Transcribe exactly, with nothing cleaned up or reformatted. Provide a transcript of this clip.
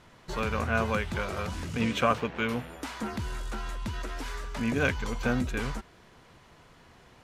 So I don't have like uh, maybe Chocolate Boo. Maybe that Goten too.